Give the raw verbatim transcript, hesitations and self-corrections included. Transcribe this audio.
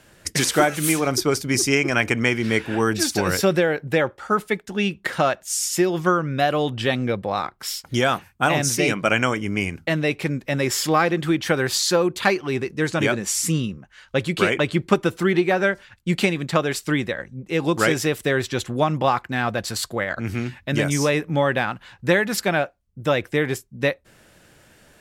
Describe to me what I'm supposed to be seeing, and I can maybe make words Just, for it. So they're they're perfectly cut silver metal Jenga blocks. Yeah, I don't and see they, them, but I know what you mean. And they can and they slide into each other so tightly that there's not yep. even a seam. Like you can't right. like you put the three together, you can't even tell there's three there. It looks right. as if there's just one block now that's a square, mm-hmm. and then yes. you lay more down. They're just gonna like they're just they.